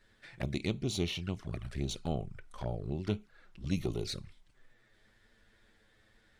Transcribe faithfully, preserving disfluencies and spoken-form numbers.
and the imposition of one of his own, called legalism.